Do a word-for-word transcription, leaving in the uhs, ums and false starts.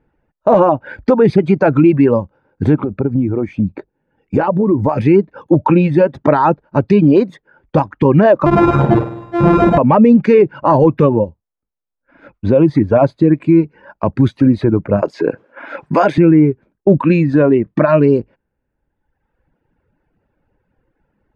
Haha, to by se ti tak líbilo, řekl první hrošík. Já budu vařit, uklízet, prát a ty nic? Tak to ne, a maminky a hotovo. Vzali si zástěrky a pustili se do práce. Vařili, uklízeli, prali